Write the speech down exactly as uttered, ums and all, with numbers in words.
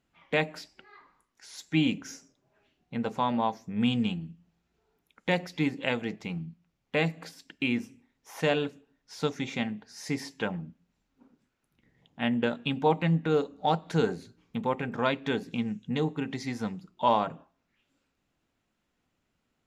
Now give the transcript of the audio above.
text speaks in the form of meaning. Text is everything. Text is self-sufficient system. And uh, important uh, authors, important writers in neo-criticism are